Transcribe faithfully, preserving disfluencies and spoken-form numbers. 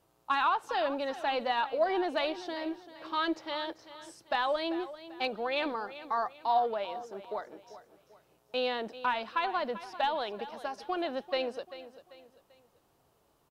I also am going to say that organization, content, spelling, and grammar are always important. And I highlighted spelling because that's one of the things that